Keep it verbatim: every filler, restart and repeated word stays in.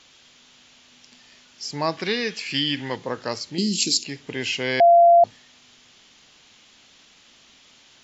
Смотреть фильмы про космических пришельцев.